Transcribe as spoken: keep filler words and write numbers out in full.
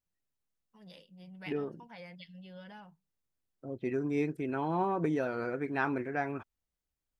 Không vậy thì bạn Được. không phải là dặn dừa đâu. Ờ, thì đương nhiên thì nó bây giờ ở Việt Nam mình nó đang